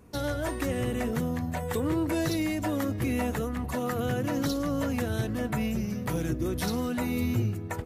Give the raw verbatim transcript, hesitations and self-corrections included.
तुम गरीबों के गमख्वार हो या नबी, भर दो झोली